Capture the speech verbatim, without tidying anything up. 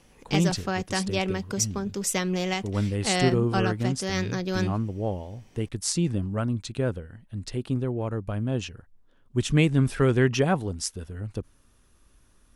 Ez a fajta gyermekközpontú szemlélet alapvetően nagyon they could see them running together and taking their water by measure, which made them throw their javelins thither.